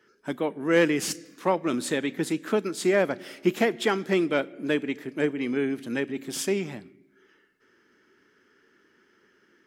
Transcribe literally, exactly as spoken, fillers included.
had got really problems here because he couldn't see over. He kept jumping, but nobody could, nobody moved and nobody could see him.